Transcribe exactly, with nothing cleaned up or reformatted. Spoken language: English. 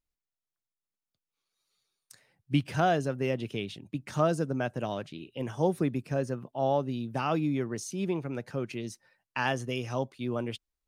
because of the education, because of the methodology, and hopefully because of all the value you're receiving from the coaches as they help you understand